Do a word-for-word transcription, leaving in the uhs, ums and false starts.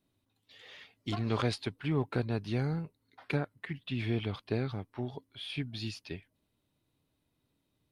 Il ne reste plus aux Canadiens qu'à cultiver leurs terres pour subsister.